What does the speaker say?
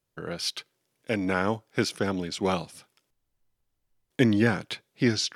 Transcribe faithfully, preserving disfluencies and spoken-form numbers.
and now his family's wealth. And yet, he has